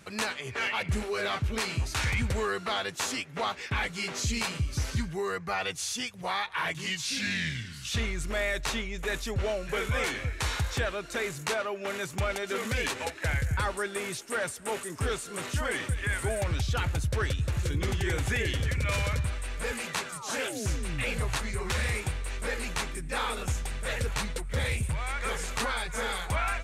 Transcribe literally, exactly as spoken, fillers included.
Nothing, I do what I please. You worry about a chick, why I get cheese. You worry about a chick, why I get cheese. Cheese, mad cheese that you won't believe. Cheddar tastes better when it's money to me. I release stress smoking Christmas tree. Go on a shopping spree to New Year's Eve. You know it. Let me get the chips, ain't no Frito-Lay. Let me get the dollars, let the people pay. Cause it's crime time.